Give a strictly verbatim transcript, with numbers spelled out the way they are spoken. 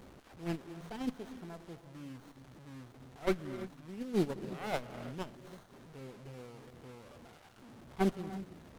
when, when scientists come up with these, these arguments, really what they are are myths. They're, they're, they're hunting